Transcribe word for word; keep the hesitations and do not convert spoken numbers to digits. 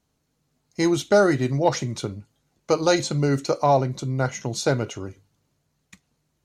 He was buried in Washington, but later moved to Arlington National Cemetery.